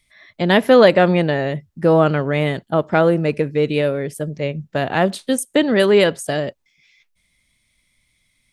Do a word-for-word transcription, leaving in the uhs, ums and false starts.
And I feel like I'm gonna go on a rant. I'll probably make a video or something, but I've just been really upset.